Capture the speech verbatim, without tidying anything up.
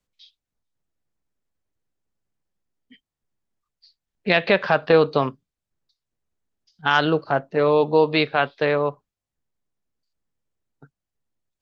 क्या क्या खाते हो तुम? आलू खाते हो, गोभी खाते हो?